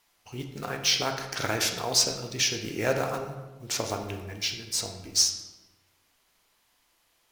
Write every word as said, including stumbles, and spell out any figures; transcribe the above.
Meteoriteneinschlag greifen Außerirdische die Erde an und verwandeln Menschen in Zombies.